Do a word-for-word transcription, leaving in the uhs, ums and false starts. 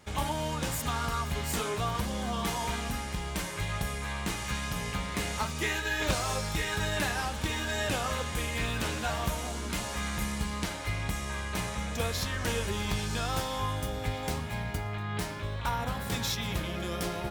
Only smile for so long. I've given up, given out, given up being alone. Does she really know? I don't think she knows.